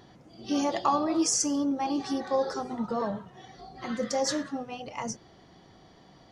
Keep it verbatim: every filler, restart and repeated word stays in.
He had already seen many people come and go, and the desert remained as